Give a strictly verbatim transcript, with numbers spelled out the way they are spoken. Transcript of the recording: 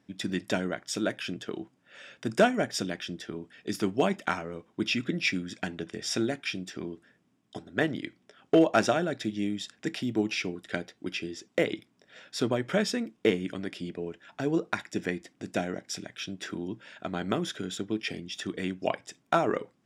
to the Direct Selection tool. The Direct Selection tool is the white arrow which you can choose under the Selection tool on the menu, or as I like to use, the keyboard shortcut, which is A. So by pressing A on the keyboard, I will activate the Direct Selection tool and my mouse cursor will change to a white arrow.